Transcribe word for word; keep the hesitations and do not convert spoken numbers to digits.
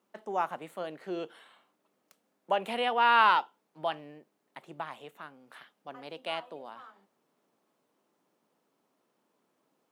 ตัวค่ะพี่เฟิร์นคือบอลแค่เรียกว่าบอลอธิบายให้ฟังค่ะบอลไม่ได้แก้ตัว